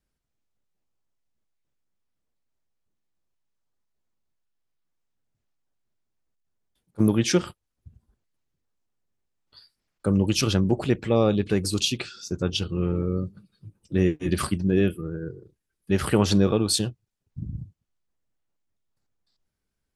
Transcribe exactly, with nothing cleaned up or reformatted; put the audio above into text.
Comme nourriture? Comme nourriture, j'aime beaucoup les plats, les plats exotiques, c'est-à-dire euh, les, les fruits de mer, euh, les fruits en général aussi.